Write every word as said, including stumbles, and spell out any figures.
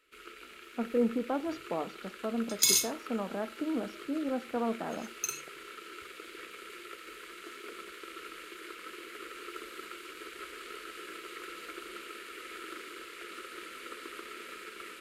Els principals esports que es poden practicar són el ràfting, l'esquí i les cavalcades.